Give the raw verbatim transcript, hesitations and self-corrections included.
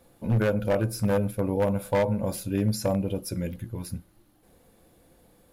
Unten werden traditionell in verlorene Formen aus Lehm, Sand oder Zement gegossen.